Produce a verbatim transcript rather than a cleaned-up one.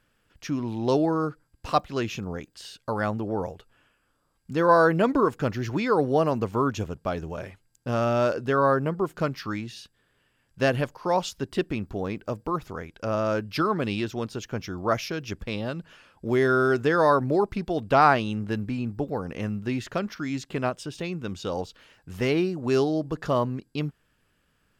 to lower population rates around the world. There are a number of countries, we are one on the verge of it, by the way. Uh, there are a number of countries that have crossed the tipping point of birth rate. Uh, Germany is one such country, Russia, Japan, where there are more people dying than being born, and these countries cannot sustain themselves. They will become imp-